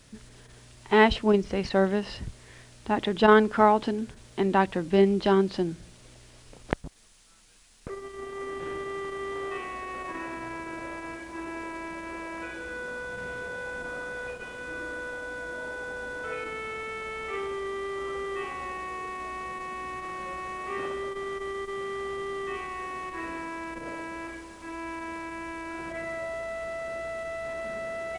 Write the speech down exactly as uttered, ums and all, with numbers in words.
Ash Wednesday service, Doctor John Carlton and Doctor Ben Johnson.